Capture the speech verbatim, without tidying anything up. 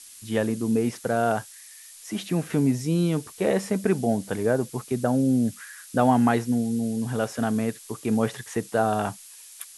dia ali do mês pra assistir um filmezinho, porque é sempre bom, tá ligado? Porque dá um, dá um a mais no, no, no relacionamento, porque mostra que você tá